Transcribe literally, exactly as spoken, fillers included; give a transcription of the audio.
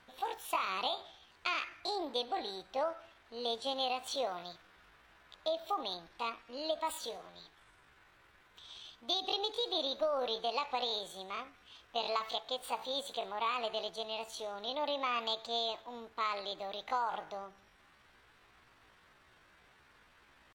forzare ha indebolito le generazioni e fomenta le passioni. Dei primitivi rigori della Quaresima, per la fiacchezza fisica e morale delle generazioni, non rimane che un pallido ricordo.